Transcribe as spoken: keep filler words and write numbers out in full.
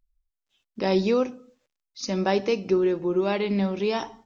Gailur zenbaitek geure buruaren neurria